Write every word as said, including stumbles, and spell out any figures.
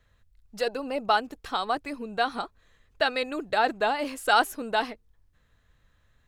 ਜਦੋਂ ਮੈਂ ਬੰਦ ਥਾਵਾਂ 'ਤੇ ਹੁੰਦਾ ਹਾਂ ਤਾਂ ਮੈਨੂੰ ਡਰ ਦਾ ਅਹਿਸਾਸ ਹੁੰਦਾ ਹੈ।